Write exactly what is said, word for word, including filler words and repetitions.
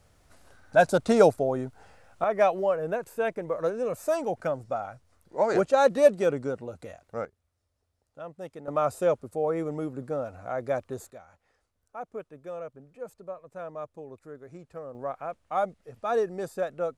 That's a teal for you. I got one, and that second bird, then a single comes by, oh, yeah. which I did get a good look at. Right. I'm thinking to myself before I even moved the gun, I got this guy. I put the gun up, and just about the time I pulled the trigger, he turned right. I, I, if I didn't miss that duck